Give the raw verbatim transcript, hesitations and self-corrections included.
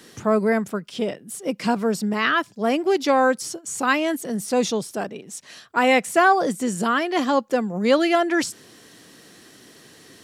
program for kids. It covers math, language arts, science, and social studies. I X L is designed to help them really understand